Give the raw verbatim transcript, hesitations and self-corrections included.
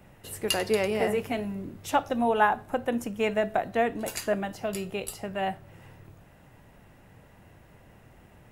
It's a good idea, yeah. Because you can chop them all up, put them together, but don't mix them until you get to the